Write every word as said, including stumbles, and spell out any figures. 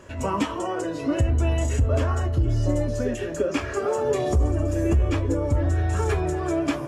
My heart is ripping, but I keep sipping, cause I don't wanna feel no